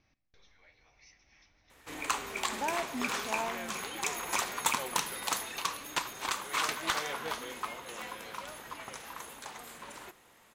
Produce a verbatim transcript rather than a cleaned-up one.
Да, отмечаю.